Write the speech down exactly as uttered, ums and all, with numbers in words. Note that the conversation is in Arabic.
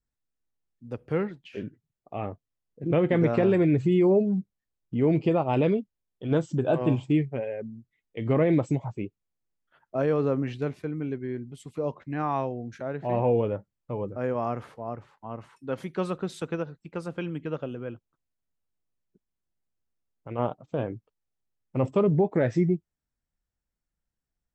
ذا بيرج. ال- اه اللي هو كان بيتكلم ده. ان في يوم يوم كده عالمي الناس بتقتل اه فيه، آه، الجرائم مسموحه فيه. ايوه، ده مش ده الفيلم اللي بيلبسوا فيه اقنعة ومش عارف اه ايه؟ هو ده، هو ده. ايوه عارفه عارفه عارفه، ده في كذا قصة كده، في كذا فيلم كده، خلي بالك. انا فاهم. انا افترض بكره يا سيدي